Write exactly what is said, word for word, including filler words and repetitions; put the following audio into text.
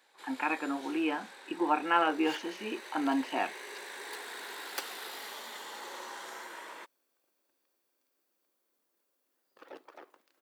encara que no volia, i governà la diòcesi amb encert.